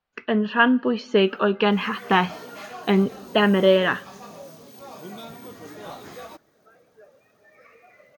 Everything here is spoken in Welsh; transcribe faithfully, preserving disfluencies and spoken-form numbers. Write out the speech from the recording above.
yn rhan bwysig o'i genhadaeth yn Demerara.